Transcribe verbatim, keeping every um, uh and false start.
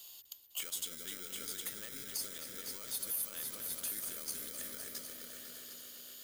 Justin Bieber is a Canadian singer that rose to fame in two thousand eight.